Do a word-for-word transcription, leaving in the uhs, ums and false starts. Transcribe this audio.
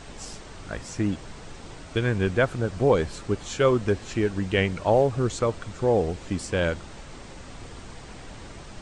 I see. Then in a definite voice, which showed that she had regained all her self-control, she said,